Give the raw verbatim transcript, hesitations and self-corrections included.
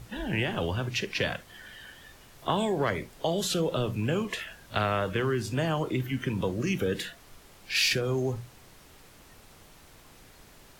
Yeah, yeah, we'll have a chit-chat. All right. Also of note, uh, there is now, if you can believe it, show